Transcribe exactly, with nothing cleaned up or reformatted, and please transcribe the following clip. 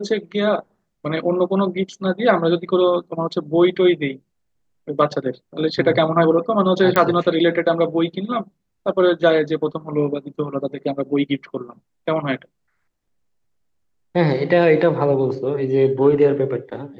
হচ্ছে গিয়া মানে অন্য কোনো গিফট না দিয়ে আমরা যদি কোনো তোমার হচ্ছে বই টই দিই ওই বাচ্চাদের, তাহলে সেটা কেমন হয় বলো তো? মানে হচ্ছে আচ্ছা স্বাধীনতা আচ্ছা। রিলেটেড আমরা বই কিনলাম, তারপরে যায় যে প্রথম হলো বা দ্বিতীয় হলো তাদেরকে আমরা বই গিফট করলাম। কেমন হয় এটা? হ্যাঁ হ্যাঁ, এটা এটা ভালো বলছো, এই যে বই দেওয়ার ব্যাপারটা।